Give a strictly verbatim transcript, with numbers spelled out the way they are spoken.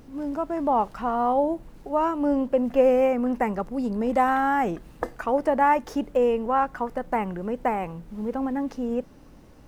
มึงก็ไปบอกเขาว่ามึงเป็นเกย์มึงแต่งกับผู้หญิงไม่ได้เขาจะได้คิดเองว่าเขาจะแต่งหรือไม่แต่งมึงไม่ต้องมานั่งคิด